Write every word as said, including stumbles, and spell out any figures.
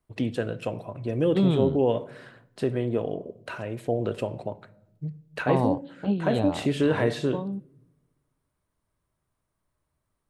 地震的状况，也没有听说嗯，过这边有台风的状况。嗯台风，哦，哎台风其呀，实还台是风，